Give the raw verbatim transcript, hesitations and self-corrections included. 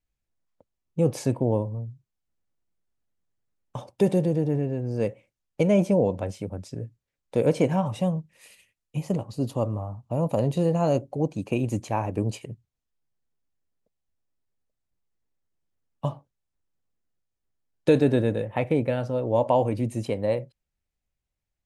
你有吃过？哦，对对对对对对对对对，哎，那一间我蛮喜欢吃的，对，而且它好像，哎，是老四川吗？好像反正就是它的锅底可以一直加，还不用钱。哦，对对对对对，还可以跟他说我要包回去之前呢，